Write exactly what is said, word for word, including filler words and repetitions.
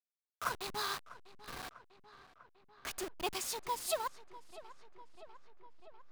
これは口に入れた瞬間シュワッ